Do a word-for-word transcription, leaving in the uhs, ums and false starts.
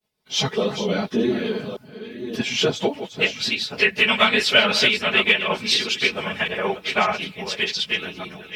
så glad for at være. Det, det synes jeg er stort. Ja, præcis. Og det, det er nogle gange lidt svært at se, når det ikke er en offensiv spiller, men han er jo klart ikke hans bedste spiller lige nu.